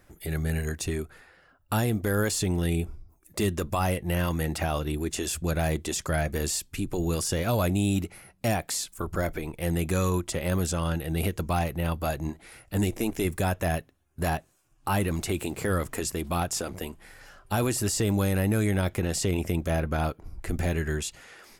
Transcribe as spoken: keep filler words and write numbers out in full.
in a minute or two. I embarrassingly did the buy it now mentality, which is what I describe as people will say, oh, I need X for prepping. And they go to Amazon and they hit the buy it now button and they think they've got that, that item taken care of because they bought something. I was the same way, and I know you're not going to say anything bad about competitors,